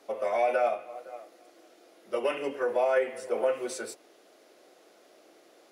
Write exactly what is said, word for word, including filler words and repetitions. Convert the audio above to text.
wa ta'ala, the one who provides, the one who sustains.